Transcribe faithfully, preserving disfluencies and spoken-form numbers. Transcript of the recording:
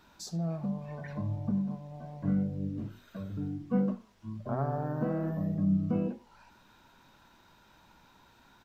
Now I